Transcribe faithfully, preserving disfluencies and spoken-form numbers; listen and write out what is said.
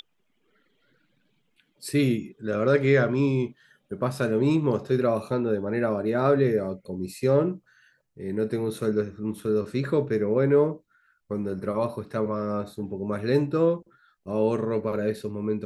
Sí, la verdad que a mí me pasa lo mismo, estoy trabajando de manera variable, a comisión, eh, no tengo un sueldo, un sueldo fijo, pero bueno, cuando el trabajo está más, un poco más lento, ahorro para esos momentos